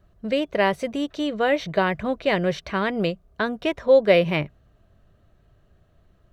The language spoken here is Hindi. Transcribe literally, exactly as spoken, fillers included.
वे त्रासिदी की वर्षगांठों के अनुष्ठान में अंकित हो गए हैं।